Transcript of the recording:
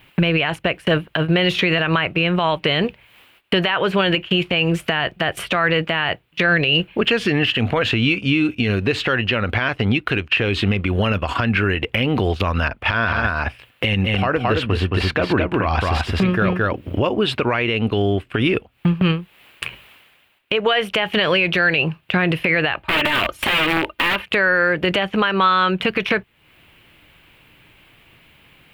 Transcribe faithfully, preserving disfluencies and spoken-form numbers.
maybe aspects of, of ministry that I might be involved in. So that was one of the key things that that started that journey. Which is an interesting point. So you you you know, this started you on a path, and you could have chosen maybe one of a hundred angles on that path. And, and part of part this of was, was a discovery, discovery process. process. Mm-hmm. Girl, girl, what was the right angle for you? Mm-hmm. It was definitely a journey trying to figure that part out. So after the death of my mom, took a trip